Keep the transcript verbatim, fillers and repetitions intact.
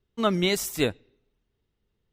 месте